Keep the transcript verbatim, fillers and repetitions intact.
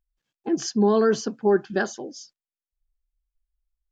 and smaller support vessels.